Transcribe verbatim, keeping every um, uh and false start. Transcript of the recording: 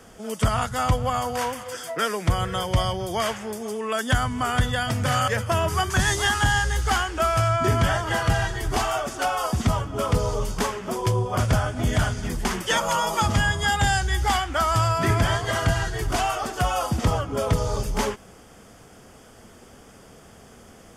Utaka wawo lelo mwana wawo wavula nyama yanga. Yehova menyeleni kondo, menyeleni kondo, kondo, kondo wadani anifunja. Yehova menyeleni kondo, menyeleni kondo, kondo.